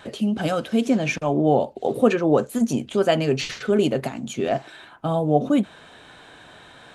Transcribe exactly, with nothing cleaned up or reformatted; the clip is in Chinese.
听朋友推荐的时候，我或者是我自己坐在那个车里的感觉，呃，我会